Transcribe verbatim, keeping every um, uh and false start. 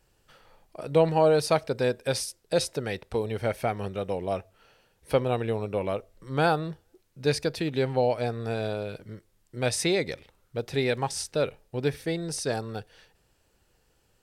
De har sagt att det är ett estimate på ungefär femhundra dollar. femhundra miljoner dollar. Men det ska tydligen vara en med segel. Med tre master. Och det finns en